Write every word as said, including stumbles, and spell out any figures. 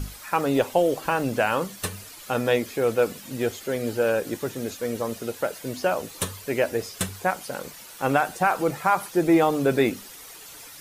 hammer your whole hand down and make sure that your strings are, you're pushing the strings onto the frets themselves to get this tap sound. And that tap would have to be on the beat.